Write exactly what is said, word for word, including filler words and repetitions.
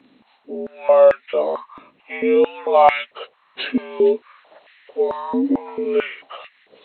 Would you like to formally